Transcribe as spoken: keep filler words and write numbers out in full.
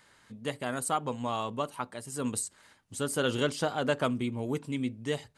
الضحك يعني. انا صعب ما بضحك اساسا، بس مسلسل اشغال شقة ده كان بيموتني من الضحك.